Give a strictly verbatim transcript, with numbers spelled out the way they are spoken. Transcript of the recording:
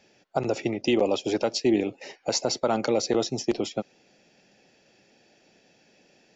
En definitiva, la societat civil està esperant que les seves institucions